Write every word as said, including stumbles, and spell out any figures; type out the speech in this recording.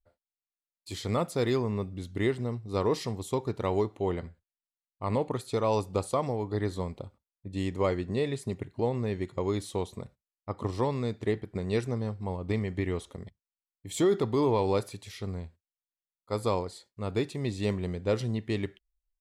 Тишина царила над безбрежным, заросшим высокой травой полем. Оно простиралось до самого горизонта, где едва виднелись непреклонные вековые сосны, окруженные трепетно-нежными молодыми березками. И все это было во власти тишины. Казалось, над этими землями даже не пели птицы.